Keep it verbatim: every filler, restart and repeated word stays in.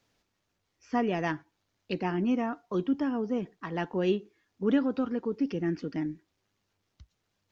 Zaila da, eta gainera ohituta gaude halakoei gure gotorlekutik erantzuten.